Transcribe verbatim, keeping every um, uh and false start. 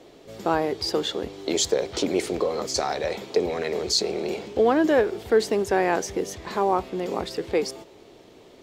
by it socially. It used to keep me from going outside. I didn't want anyone seeing me. Well, one of the first things I ask is how often they wash their face.